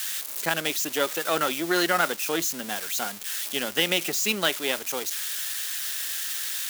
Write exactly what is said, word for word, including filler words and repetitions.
kind of makes the joke that, oh no, you really don't have a choice in the matter, son. You know, they make it seem like we have a choice.